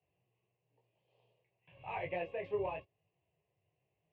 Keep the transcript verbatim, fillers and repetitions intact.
All right, guys, thanks for watching.